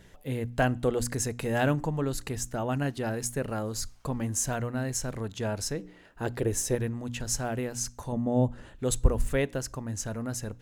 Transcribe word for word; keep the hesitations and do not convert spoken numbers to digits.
Eh, tanto los que se quedaron como los que estaban allá desterrados comenzaron a desarrollarse, a crecer en muchas áreas, como los profetas comenzaron a ser